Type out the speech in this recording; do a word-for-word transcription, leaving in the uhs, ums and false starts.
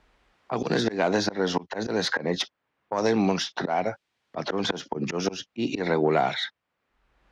Algunes vegades els resultats de l'escaneig poden mostrar patrons esponjosos i irregulars.